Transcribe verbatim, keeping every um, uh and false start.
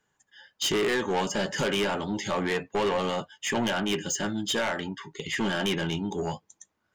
协约国在特里亚农条约剥夺了匈牙利的三分之二领土给匈牙利的邻国。